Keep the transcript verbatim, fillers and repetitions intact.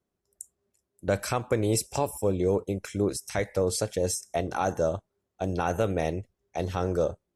The company's portfolio includes titles such as "And Other", "Another Man", and "Hunger".